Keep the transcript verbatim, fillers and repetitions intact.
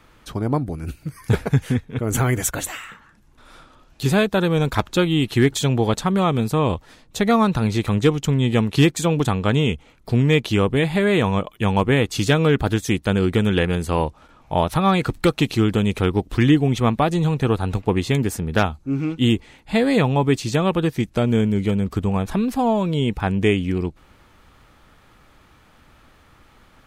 손해만 보는 그런 상황이 됐을 것이다. 기사에 따르면 갑자기 기획재정부가 참여하면서 최경환 당시 경제부총리 겸 기획재정부 장관이 국내 기업의 해외 영업, 영업에 지장을 받을 수 있다는 의견을 내면서 어, 상황이 급격히 기울더니 결국 분리공시만 빠진 형태로 단통법이 시행됐습니다. 음흠. 이 해외 영업에 지장을 받을 수 있다는 의견은 그동안 삼성이 반대 이유로